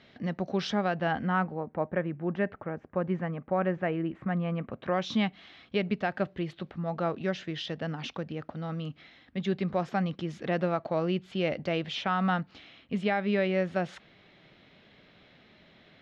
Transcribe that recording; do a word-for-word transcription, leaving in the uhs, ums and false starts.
Ne pokušava da naglo popravi budžet kroz podizanje poreza ili smanjenje potrošnje, jer bi takav pristup mogao još više da naškodi ekonomiji. Međutim, poslanik iz redova koalicije Dave Shama izjavio je za